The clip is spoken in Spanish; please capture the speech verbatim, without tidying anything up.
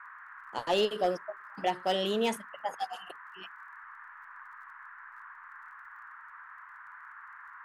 Ahí con sombras, con líneas, empezás a ver